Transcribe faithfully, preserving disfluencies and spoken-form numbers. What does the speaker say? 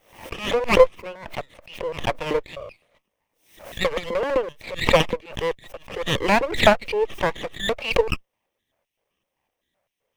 pure listening and pure ability. So we know some strategy groups included learning strategies such as looking